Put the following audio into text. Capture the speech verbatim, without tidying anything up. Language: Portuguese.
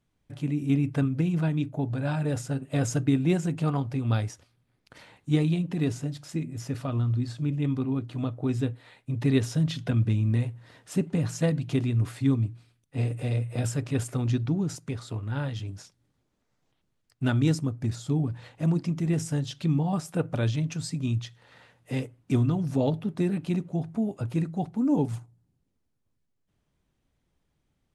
que ele, ele também vai me cobrar essa, essa beleza que eu não tenho mais. E aí é interessante que você, você falando isso me lembrou aqui uma coisa interessante também, né? Você percebe que ali no filme, é, é, essa questão de duas personagens na mesma pessoa é muito interessante, que mostra pra gente o seguinte, é, eu não volto a ter aquele corpo, aquele corpo novo.